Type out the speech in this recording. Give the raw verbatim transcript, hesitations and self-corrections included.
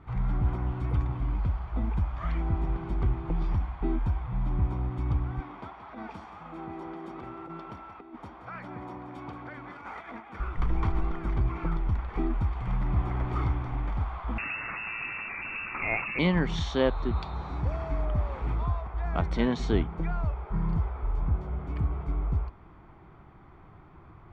Intercepted by Tennessee.